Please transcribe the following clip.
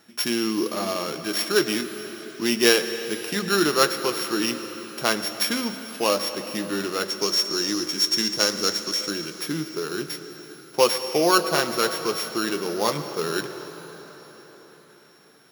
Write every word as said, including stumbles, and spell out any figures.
to uh, distribute, we get the cubed root of x plus three times two plus the cubed root of x plus three, which is two times x plus three to the two thirds, plus four times x plus three to the one third,